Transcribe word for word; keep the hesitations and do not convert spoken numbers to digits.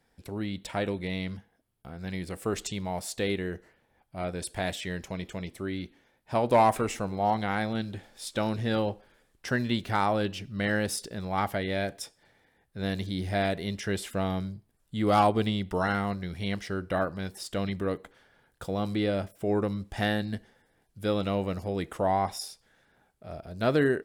three title game. And then he was a first-team All-Stater uh, this past year in twenty twenty-three. Held offers from Long Island, Stonehill, Trinity College, Marist, and Lafayette. And then he had interest from UAlbany, Brown, New Hampshire, Dartmouth, Stony Brook, Columbia, Fordham, Penn, Villanova, and Holy Cross. Uh, another